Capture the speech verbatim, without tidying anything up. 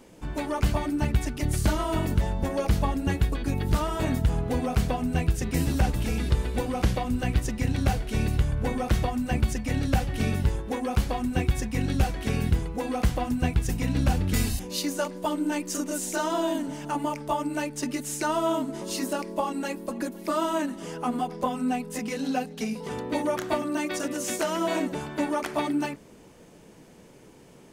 We're up all night to get some. We're up all night for good fun. We're up all night to get lucky. We're up all night to get lucky. We're up all night to get lucky. We're up all night to get lucky. We're up all night to get lucky. She's up all night to the sun. I'm up all night to get some. She's up all night for good fun. I'm up all night to get lucky. We're up all night to the sun. We're up all night.